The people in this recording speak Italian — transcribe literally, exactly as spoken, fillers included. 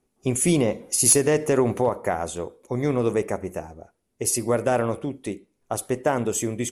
Infine si sedettero un po' a caso, ognuno dove capitava, e si guardarono tutti, aspettandosi un discorso